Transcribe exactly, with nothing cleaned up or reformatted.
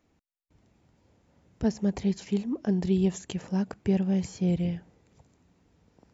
посмотреть фильм андреевский флаг первая серия